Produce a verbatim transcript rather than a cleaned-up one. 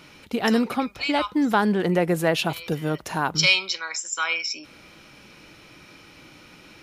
die einen kompletten Wandel in der Gesellschaft bewirkt haben.